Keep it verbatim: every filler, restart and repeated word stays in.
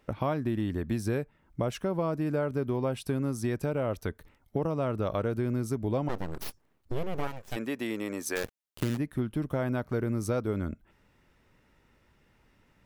Hal diliyle bize, başka vadilerde dolaştığınız yeter artık, oralarda aradığınızı bulamadınız. Yeniden kendi dininize, kendi kültür kaynaklarınıza dönün.